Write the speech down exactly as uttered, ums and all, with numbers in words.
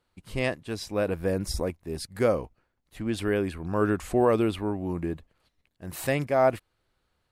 You can't just let events like this go. Two Israelis were murdered, four others were wounded, and thank God